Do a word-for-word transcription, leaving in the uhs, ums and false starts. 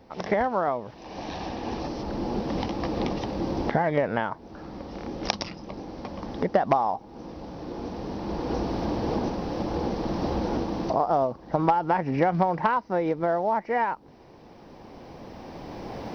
camera over. Try to get it now. Get that ball. Uh-oh, somebody's about to jump on top of you, better watch out.